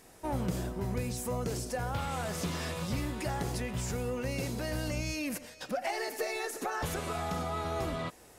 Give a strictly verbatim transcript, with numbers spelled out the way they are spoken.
Reach for the stars, you got to truly believe, but anything is possible.